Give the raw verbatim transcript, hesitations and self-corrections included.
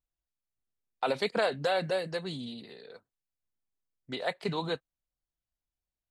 على فكره ده ده ده بي بيأكد وجهه